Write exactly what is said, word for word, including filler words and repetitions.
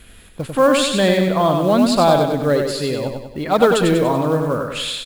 The first named on one side of the Great Seal, the other two on the reverse.